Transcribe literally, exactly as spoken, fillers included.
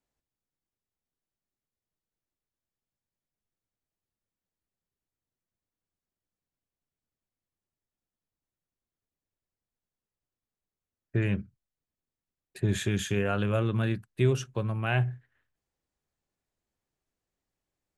Sì, sì, sì, sì, a livello meditativo secondo me